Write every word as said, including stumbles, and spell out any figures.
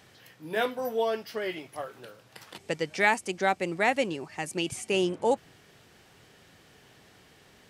Number one trading partner. But the drastic drop in revenue has made staying open